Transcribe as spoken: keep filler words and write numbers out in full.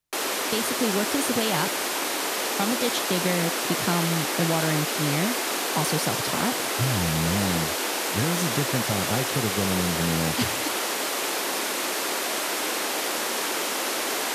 basically worked his way up from a ditch digger to become a water engineer, also self-taught. Oh, man. There was a different time. I could have been an engineer.